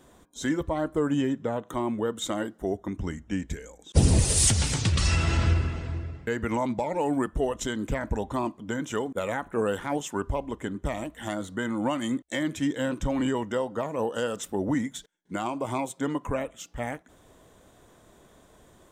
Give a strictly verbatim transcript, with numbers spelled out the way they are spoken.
See the five thirty-eight dot com website for complete details. David Lombardo reports in Capitol Confidential that after a House Republican PAC has been running anti-Antonio Delgado ads for weeks, now the House Democrats PAC